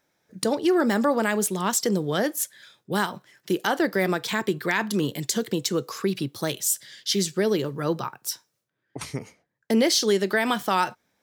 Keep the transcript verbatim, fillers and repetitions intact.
Don't you remember when I was lost in the woods? Well, the other Grandma Cappy grabbed me and took me to a creepy place. She's really a robot. Initially, the grandma thought